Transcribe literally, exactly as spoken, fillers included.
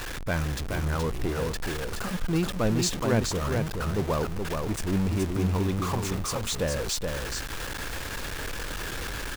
band now appeared, accompanied by Mister Gradgrind and the whelp, with whom he had been holding conference upstairs.